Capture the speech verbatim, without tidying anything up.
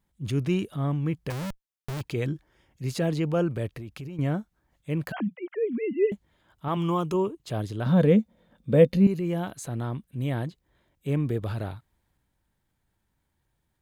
ᱡᱩᱫᱤ ᱟᱢ ᱢᱤᱫᱴᱟᱝ ᱱᱤᱠᱮᱞ ᱨᱤᱪᱟᱨᱡᱮᱵᱚᱞ ᱵᱮᱴᱟᱨᱤ ᱠᱤᱨᱤᱧᱟ, ᱮᱱᱠᱷᱟᱱ ᱴᱷᱤᱠᱟᱹᱭ ᱢᱮ ᱡᱮ ᱟᱢ ᱱᱚᱣᱟ ᱫᱚ ᱪᱟᱨᱡ ᱞᱟᱦᱟᱨᱮ ᱵᱮᱴᱟᱨᱤ ᱨᱮᱭᱟᱜ ᱥᱟᱱᱟᱢ ᱱᱮᱭᱟᱫ ᱮᱢ ᱵᱮᱵᱚᱦᱟᱨᱟ ᱾